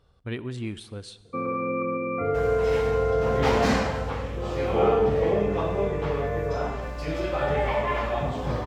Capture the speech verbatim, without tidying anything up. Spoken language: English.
But it was useless.